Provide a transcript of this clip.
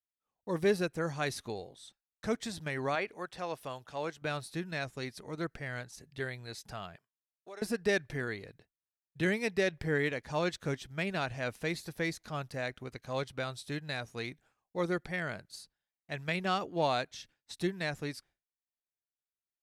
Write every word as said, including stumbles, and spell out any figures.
or visit their high schools. Coaches may write or telephone college-bound student-athletes or their parents during this time. What is a dead period? During a dead period, a college coach may not have face-to-face contact with a college-bound student-athlete or their parents, and may not watch student-athletes